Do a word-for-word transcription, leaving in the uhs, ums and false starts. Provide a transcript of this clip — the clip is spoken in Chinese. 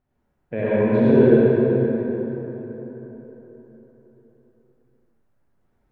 对，我们就是